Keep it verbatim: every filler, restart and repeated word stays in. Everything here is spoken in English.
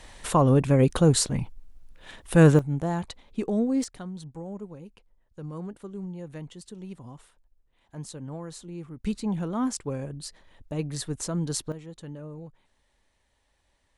Follow it very closely. Further than that, he always comes broad awake the moment Volumnia ventures to leave off, and sonorously repeating her last words, begs with some displeasure to know